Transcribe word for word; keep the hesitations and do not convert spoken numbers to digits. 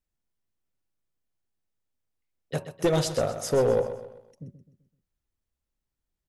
やってました。そう。